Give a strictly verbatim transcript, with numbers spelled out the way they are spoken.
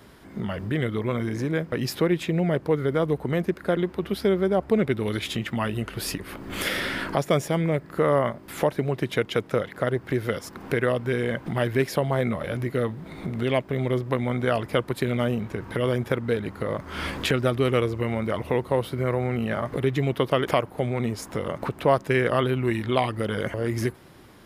mai bine de o lună de zile, istoricii nu mai pot vedea documente pe care le putuseră vedea până pe douăzeci și cinci mai inclusiv. Asta înseamnă că foarte multe cercetări care privesc perioade mai vechi sau mai noi, adică de la primul război mondial, chiar puțin înainte, perioada interbelică, cel de-al doilea război mondial, Holocaustul din România, regimul totalitar comunist, cu toate ale lui, lagăre, execuții,